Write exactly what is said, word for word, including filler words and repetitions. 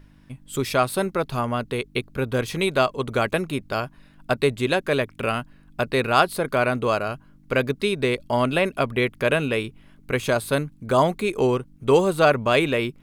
ਸੁਸ਼ਾਸਨ ਪ੍ਰਥਾਵਾਂ ਤੇ ਇੱਕ ਪ੍ਰਦਰਸ਼ਨੀ ਦਾ ਉਦਘਾਟਨ ਕੀਤਾ ਅਤੇ ਜ਼ਿਲ੍ਹਾ ਕਲੈਕਟਰਾਂ ਅਤੇ ਰਾਜ ਸਰਕਾਰਾਂ ਦੁਆਰਾ ਪ੍ਰਗਤੀ ਦੇ ਔਨਲਾਈਨ ਅਪਡੇਟ ਕਰਨ ਲਈ ਪ੍ਰਸ਼ਾਸਨ ਗਾਓਂ ਕੀ ਔਰ ਦੋ ਹਜ਼ਾਰ ਬਾਈ ਲਈ